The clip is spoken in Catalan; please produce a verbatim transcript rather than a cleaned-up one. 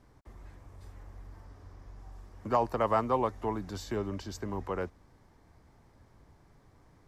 D'altra banda, l'actualització d'un sistema operatiu